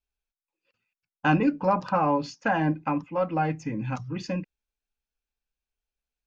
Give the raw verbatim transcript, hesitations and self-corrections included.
A new clubhouse stand and floodlighting have recently